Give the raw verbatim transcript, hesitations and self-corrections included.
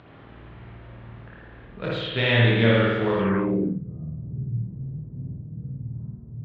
Let's stand together for the Lord.